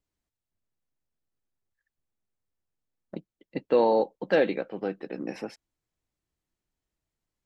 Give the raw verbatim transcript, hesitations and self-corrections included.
はい。えっと、お便りが届いてるんです。